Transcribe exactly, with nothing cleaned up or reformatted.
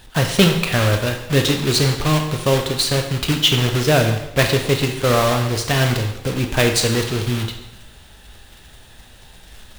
I think, however, that it was in part the fault of certain teaching of his own, better fitted for our understanding, that we paid so little heed.